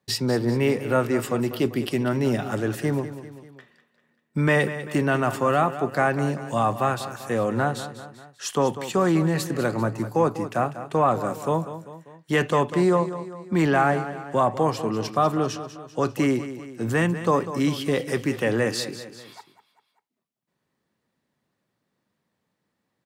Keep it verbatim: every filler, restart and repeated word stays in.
στη σημερινή ραδιοφωνική επικοινωνία, αδελφοί μου, με την αναφορά που κάνει ο Αββάς Θεωνάς στο ποιο είναι στην πραγματικότητα το αγαθό για το οποίο μιλάει ο Απόστολος Παύλος ότι δεν το είχε επιτελέσει.